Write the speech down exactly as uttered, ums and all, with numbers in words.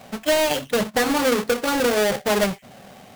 que, que estamos, usted cuando, cuando